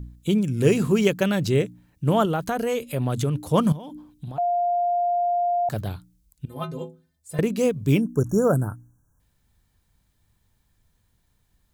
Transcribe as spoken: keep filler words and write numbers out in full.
ᱤᱧ ᱞᱟᱹᱭ ᱦᱩᱭ ᱟᱠᱟᱱᱟ ᱡᱮ ᱱᱚᱶᱟ ᱞᱟᱛᱟᱨ ᱨᱮ ᱮᱢᱟᱡᱚᱱ ᱠᱷᱚᱱ ᱦᱚᱸ ᱢᱟᱨᱟᱝ ᱟᱠᱟᱫᱟ ᱾ ᱱᱚᱶᱟ ᱫᱚ ᱥᱟᱹᱨᱤᱜᱮ ᱵᱤᱱ ᱯᱟᱹᱛᱭᱟᱹᱣ ᱟᱱᱟᱜ ᱾